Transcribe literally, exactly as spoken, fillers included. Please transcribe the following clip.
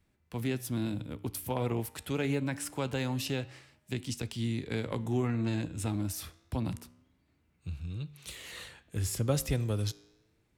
powiedzmy utworów, które jednak składają się w jakiś taki ogólny zamysł ponad. Mhm. Sebastian Badasz